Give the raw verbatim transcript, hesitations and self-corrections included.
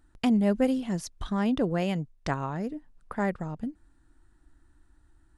"And nobody has pined away and died?" cried Robin.